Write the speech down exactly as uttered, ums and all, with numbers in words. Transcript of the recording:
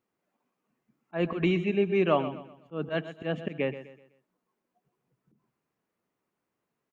I could easily be wrong, so that's just a guess.